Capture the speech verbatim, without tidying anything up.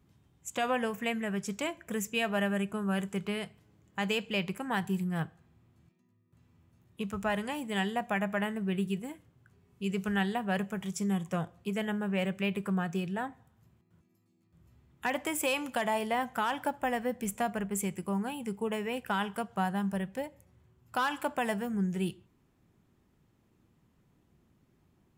ஸ்டவ்வை லோ ஃப்ளேமில் வச்சுட்டு கிறிஸ்பியாக வர வரைக்கும் வறுத்துட்டு அதே பிளேட்டுக்கு மாற்றிடுங்க. இப்போ பாருங்கள், இது நல்லா படப்படன்னு வெடிக்குது. இது இப்போ நல்லா வறுப்பட்டுருச்சுன்னு அர்த்தம். இதை நம்ம வேறு பிளேட்டுக்கு மாற்றிடலாம். அடுத்து சேம் கடாயில் கால் கப் அளவு பிஸ்தா பருப்பு சேர்த்துக்கோங்க. இது கூடவே கால் கப் பாதாம் பருப்பு, கால் கப் அளவு முந்திரி,